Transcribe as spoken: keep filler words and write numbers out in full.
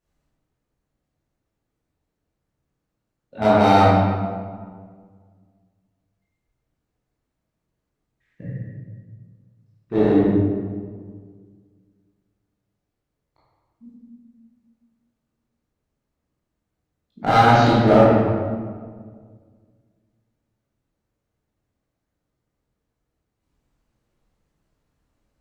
Ajá. Sí. Ah, sí, claro.